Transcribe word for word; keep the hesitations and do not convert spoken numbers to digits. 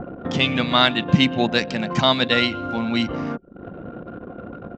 kingdom-minded people that can accommodate when we